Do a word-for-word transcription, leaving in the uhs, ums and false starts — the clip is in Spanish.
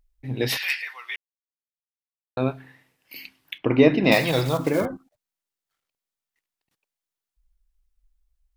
Les volvieron nada. Porque ya tiene años, ¿no? Creo.